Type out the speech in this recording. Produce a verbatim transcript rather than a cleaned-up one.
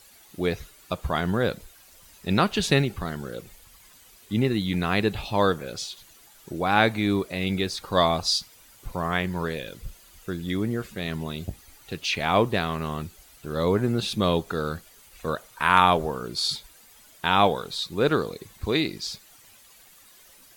with a prime rib. And not just any prime rib. You need a United Harvest Wagyu Angus Cross prime rib for you and your family to chow down on, throw it in the smoker for hours. Hours, literally, please.